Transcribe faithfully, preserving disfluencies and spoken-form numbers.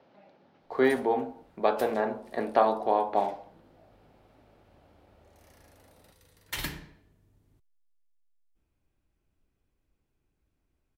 Kuih Bom, Butter Naan and Tau Kwa Pau.